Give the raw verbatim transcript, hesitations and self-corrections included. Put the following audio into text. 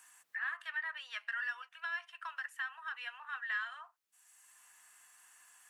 Ah, qué maravilla, pero la última vez que conversamos habíamos hablado